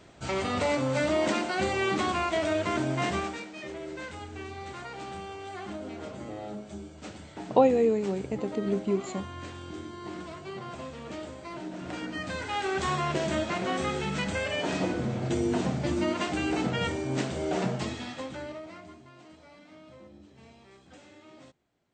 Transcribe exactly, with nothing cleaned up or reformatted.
Ой-ой-ой-ой, это ты влюбился.